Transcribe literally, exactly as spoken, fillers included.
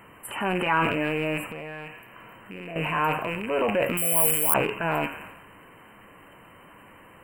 tone down areas where you may have a little bit more white, uh,